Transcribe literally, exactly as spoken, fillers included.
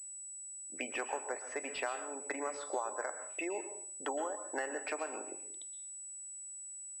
Vi giocò per sedici anni in prima squadra, più due nelle giovanili.